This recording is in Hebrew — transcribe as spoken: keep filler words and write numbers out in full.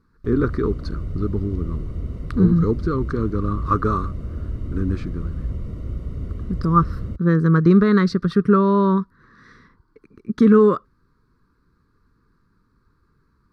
אלא כאופציה, זה ברור לגמרי. או כאופציה או כהגעה לנשק גרעיני. מטורף. וזה מדהים בעיניי שפשוט לא, כאילו,